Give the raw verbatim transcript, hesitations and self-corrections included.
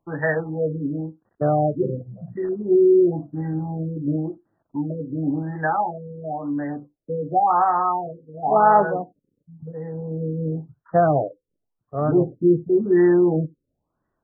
है यही मदीना में